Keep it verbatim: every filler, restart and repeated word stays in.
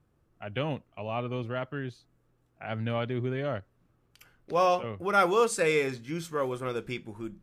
I don't. A lot of those rappers, I have no idea who they are. Well, so. What I will say is Juice world was one of the people who